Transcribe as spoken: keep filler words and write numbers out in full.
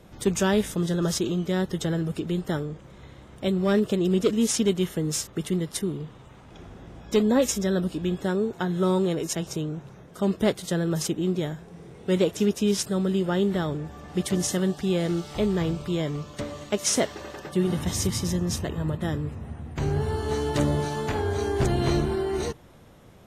to drive from Jalan Masjid Indah to Jalan Bukit Bintang, and one can immediately see the difference between the two. The nights in Jalan Bukit Bintang are long and exciting compared to Jalan Masjid Indah, where the activities normally wind down between seven p m and nine p m, except during the festive seasons like Ramadan.